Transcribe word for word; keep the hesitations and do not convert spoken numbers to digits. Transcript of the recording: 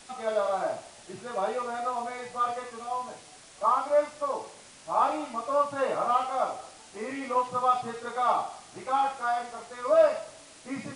किया जा रहा है। इसलिए भाइयों बहनों, हमें इस बार के चुनाव में कांग्रेस को भारी मतों से हराकर टिहरी लोकसभा क्षेत्र का रिकॉर्ड कायम करते हुए